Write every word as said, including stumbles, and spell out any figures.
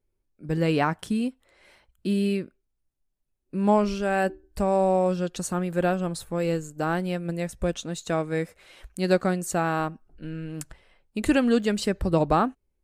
byle jaki i może to, że czasami wyrażam swoje zdanie w mediach społecznościowych, nie do końca mm, niektórym ludziom się podoba,